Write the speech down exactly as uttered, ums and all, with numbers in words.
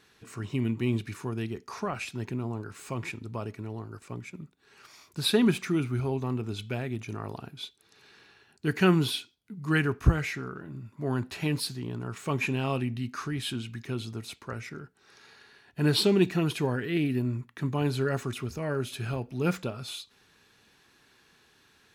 for human beings before they get crushed and they can no longer function. The body can no longer function. The same is true as we hold on to this baggage in our lives. There comes greater pressure and more intensity, and our functionality decreases because of this pressure. And as somebody comes to our aid and combines their efforts with ours to help lift us,